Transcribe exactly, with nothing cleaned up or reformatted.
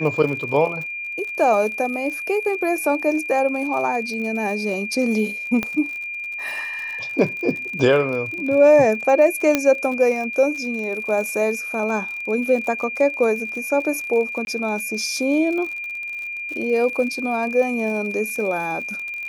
não foi muito bom, né? Então, eu também fiquei com a impressão que eles deram uma enroladinha na gente ali. Deram mesmo. Não é? Parece que eles já estão ganhando tanto dinheiro com as séries que falam, ah, vou inventar qualquer coisa aqui só para esse povo continuar assistindo e eu continuar ganhando desse lado.